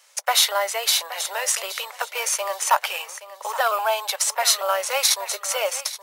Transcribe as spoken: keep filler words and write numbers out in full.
Specialization has mostly been for piercing and sucking, although a range of specializations exist.